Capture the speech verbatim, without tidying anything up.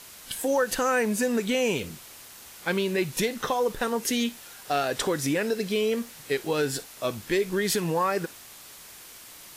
four times in the game. I mean, they did call a penalty uh, towards the end of the game. It was a big reason why the